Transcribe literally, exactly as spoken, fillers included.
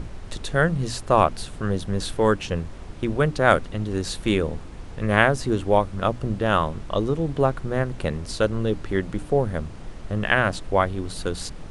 To turn his thoughts from his misfortune, he went out into this field, and as he was walking up and down, a little black mannikin suddenly appeared before him, and asked why he was so sad.